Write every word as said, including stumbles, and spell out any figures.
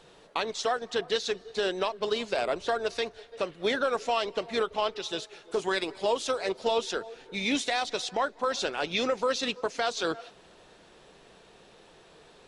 I'm starting to, dis to not believe that. I'm starting to think we're going to find computer consciousness because we're getting closer and closer. You used to ask a smart person, a university professor,